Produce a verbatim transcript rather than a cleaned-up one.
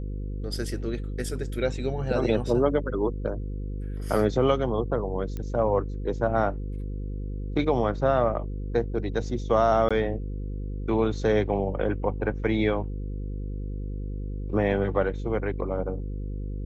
No sé si tú esa textura así como No, a mí eso es gelatinosa. lo que me gusta. A mí eso es lo que me gusta, como ese sabor, esa, sí, como esa texturita así suave, dulce, como el postre frío. Me, me parece súper rico, la verdad.